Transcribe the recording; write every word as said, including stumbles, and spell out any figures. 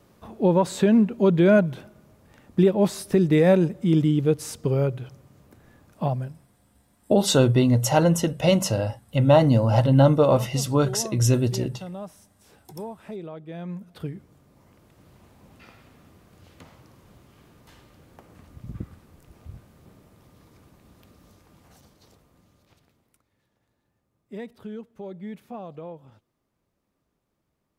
over synd og død, blir oss til del i livets brød. Amen. Also, being a talented painter, Emmanuel had a number of his works exhibited. Jeg tror på Gud Fader,